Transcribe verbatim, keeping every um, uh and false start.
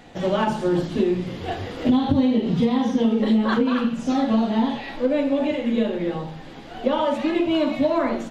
The last verse too. Not playing at the jazz note in that lead. Sorry about that. We're gonna, we'll get it together, y'all. Y'all, it's good to be in Florence.